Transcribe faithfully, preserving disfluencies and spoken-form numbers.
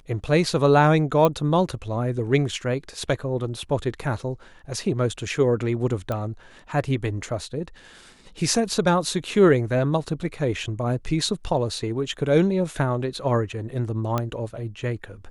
In place of allowing God to multiply the ring-straked, speckled and spotted cattle, as he most assuredly would have done had he been trusted, he sets about securing their multiplication by a piece of policy which could only have found its origin in the mind of a Jacob.